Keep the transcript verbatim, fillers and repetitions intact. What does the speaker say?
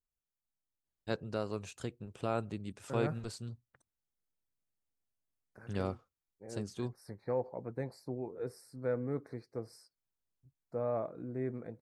hätten da so einen strikten Plan, den die befolgen Aha. müssen. Ja, denk, Ja, was ja, denkst du? das denke ich auch. Aber denkst du, es wäre möglich, dass da Leben